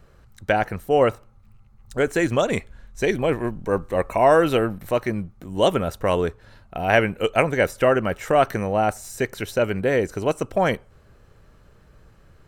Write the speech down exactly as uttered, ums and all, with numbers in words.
back and forth. It saves money. Saves money. Our, our cars are fucking loving us probably. Uh, I haven't. I don't think I've started my truck in the last six or seven days. Because what's the point?